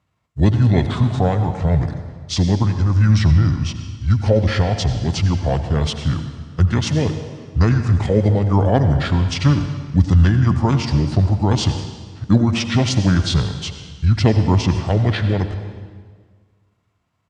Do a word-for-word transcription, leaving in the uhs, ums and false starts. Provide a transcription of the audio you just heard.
Whether you love true crime or comedy, celebrity interviews or news, you call the shots on what's in your podcast queue. And guess what? Now you can call them on your auto insurance too, with the Name Your Price tool from Progressive. It works just the way it sounds. You tell Progressive how much you want to pay.